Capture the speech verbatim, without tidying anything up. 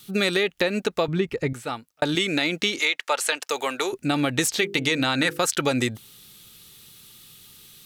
ಮೇಲೆ tenth public exam ಅಲ್ಲಿ ninety eight percent ತಗೊಂಡು ನಮ್ಮ ಡಿಸ್ಟ್ರಿಕ್ಟಿಗೆ ನಾನೇ ಫಸ್ಟ್ ಬಂದಿದ್ದೆ.